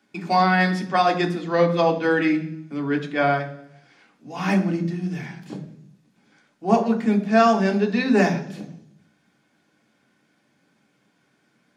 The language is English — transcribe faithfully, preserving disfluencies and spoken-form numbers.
He climbs. He probably gets his robes all dirty. The rich guy. Why would he do that? What would compel him to do that?